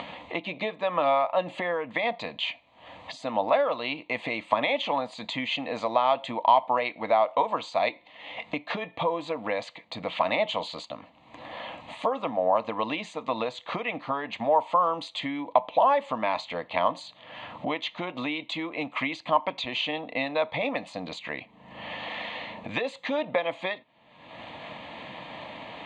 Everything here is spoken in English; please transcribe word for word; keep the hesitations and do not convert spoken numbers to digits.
It could give them an unfair advantage. Similarly, if a financial institution is allowed to operate without oversight, it could pose a risk to the financial system. Furthermore, the release of the list could encourage more firms to apply for master accounts, which could lead to increased competition in the payments industry. This could benefit